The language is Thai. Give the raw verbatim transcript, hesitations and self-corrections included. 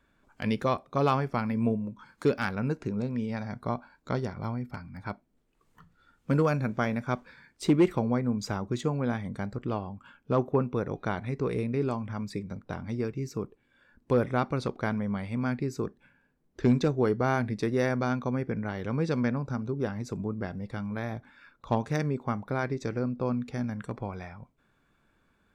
อันนี้ก็ก็เล่าให้ฟังในมุมคืออ่านแล้วนึกถึงเรื่องนี้นะครับก็ก็อยากเล่าให้ฟังนะครับมาดูอันถัดไปนะครับชีวิตของวัยหนุ่มสาวคือช่วงเวลาแห่งการทดลองเราควรเปิดโอกาสให้ตัวเองได้ลองทำสิ่งต่างๆให้เยอะที่สุดเปิดรับประสบการณ์ใหม่ๆให้มากที่สุดถึงจะห่วยบ้างถึงจะแย่บ้างก็ไม่เป็นไรเราไม่จำเป็นต้องทำทุกอย่างให้สมบูรณ์แบบในครั้งแรกขอแค่มีความกล้าที่จะเริ่มต้นแค่นั้นก็พอแล้ว